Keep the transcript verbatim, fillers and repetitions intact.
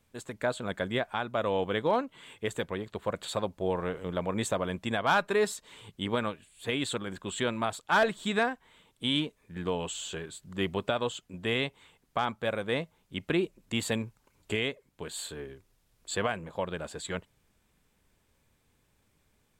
en este caso en la alcaldía Álvaro Obregón. Este proyecto fue rechazado por la morenista Valentina Batres y bueno, se hizo la discusión más álgida y los eh, diputados de P A N, P R D y P R I dicen que pues eh, se van mejor de la sesión.